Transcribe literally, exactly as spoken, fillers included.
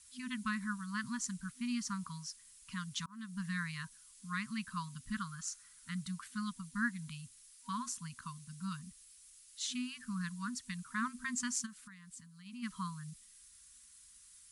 executed by her relentless and perfidious uncles, Count John of Bavaria, rightly called the Pitiless, and Duke Philip of Burgundy, falsely called the Good. She, who had once been Crown Princess of France and Lady of Holland,